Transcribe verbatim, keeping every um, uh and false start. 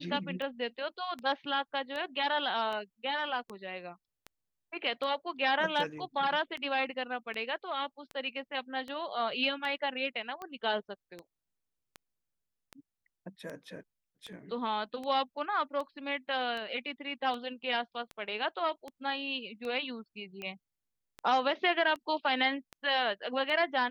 का आप इंटरेस्ट देते हो तो दस लाख का जो है ग्यारह ग्यारह लाख हो जाएगा। ठीक है, तो आपको ग्यारह अच्छा लाख जी। को बारह से डिवाइड करना पड़ेगा, तो आप उस तरीके से अपना जो ईएमआई का रेट है ना वो निकाल सकते हो। अच्छा अच्छा अच्छा। तो हाँ, तो वो आपको ना अप्रोक्सीमेट एटी थ्री थाउजेंड के आसपास पड़ेगा, तो आप उतना ही जो है यूज कीजिए। अ, वैसे अगर आपको फाइनेंस वगैरह